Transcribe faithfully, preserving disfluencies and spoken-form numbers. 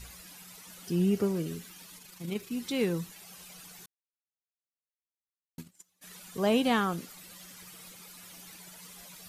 Do you believe? And if you do, lay down